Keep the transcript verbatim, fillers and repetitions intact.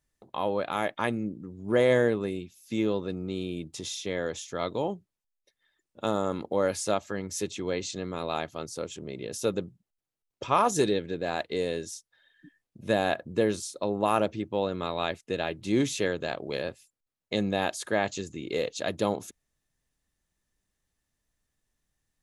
always, I, I rarely feel the need to share a struggle um, or a suffering situation in my life on social media. So the positive to that is that there's a lot of people in my life that I do share that with, and that scratches the itch. I don't